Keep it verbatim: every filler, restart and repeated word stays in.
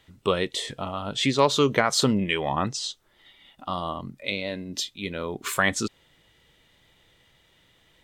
but uh, she's also got some nuance. Um, and, you know, Francis